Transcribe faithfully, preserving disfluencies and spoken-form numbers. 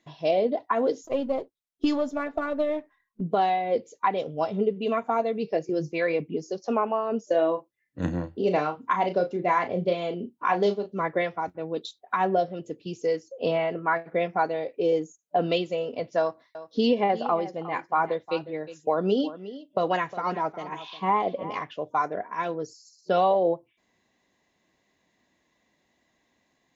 head, I would say that he was my father, but I didn't want him to be my father because he was very abusive to my mom. So, hmm you know, I had to go through that. And then I live with my grandfather, which I love him to pieces. And my grandfather is amazing. And so he has He always has been always that been father that father figure figure for me. for me. But when I But when found I out that found I out that I had an had actual father, I was so